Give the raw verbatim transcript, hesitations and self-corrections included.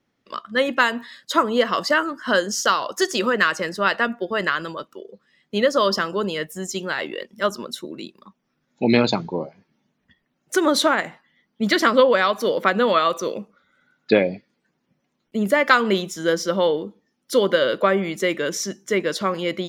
嘛，那一般创业好像很少自己会拿钱出来，但不会拿那么多。你那时候有想过你的资金来源要怎么处理吗？我没有想过耶。这么帅，你就想说我要做，反正我要做。对。你在刚离职的时候做的关于这个是这个创业第